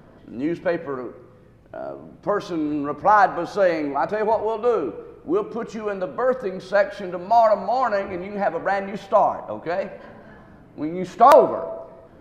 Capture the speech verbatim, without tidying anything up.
The newspaper uh, person replied by saying, "I tell you what we'll do. We'll put you in the birthing section tomorrow morning and you can have a brand new start, okay? When you start over."